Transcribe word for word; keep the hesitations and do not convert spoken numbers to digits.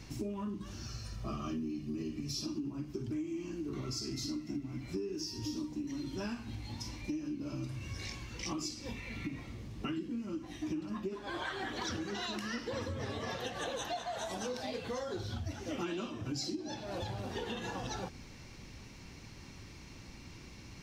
form. Uh, I need maybe something like the band, or I'll say something like this, or something like that. And uh, I'll say, are you gonna, can I get I'm listening to Curtis. I know, I see that.